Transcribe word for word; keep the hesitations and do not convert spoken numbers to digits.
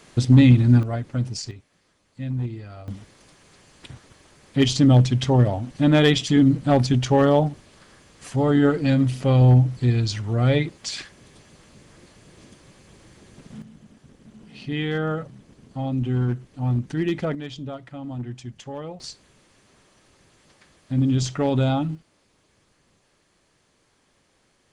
this mean, and then right parenthesis in the um, H T M L tutorial. And that H T M L tutorial, for your info, is right here under on three D cognition dot com under tutorials, and then you scroll down